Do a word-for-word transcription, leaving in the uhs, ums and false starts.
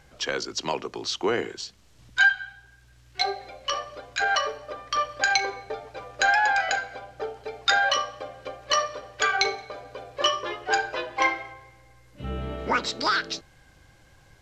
which has its multiple squares. What's next?